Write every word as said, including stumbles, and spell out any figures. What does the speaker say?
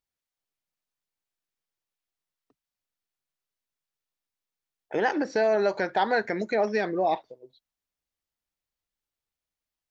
لا بس هو لو كانت اتعملت كان ممكن قصدي يعملوها احسن.